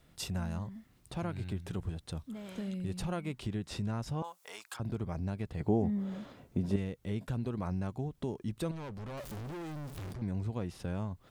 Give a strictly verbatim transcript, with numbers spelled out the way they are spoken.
지나요. 음. 철학의 음. 길 들어보셨죠? 네. 네. 이제 철학의 길을 지나서 에이 칸도를 만나게 되고 음. 이제 에이 칸도를 만나고 또 입장료가 무료, 무료인 명소가 있어요.